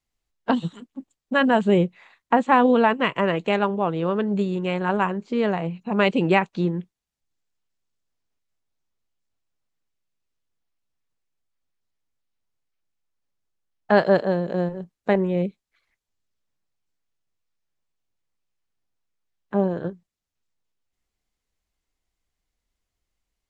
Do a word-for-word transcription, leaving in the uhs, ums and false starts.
นั่นน่ะสิอาชาบูร้านไหนอันไหนแกลองบอกนี้ว่ามันดีไงแล้วร้านชื่ออะไรทำไมถึงอยากกินเออเออเออเออเป็นไงเออ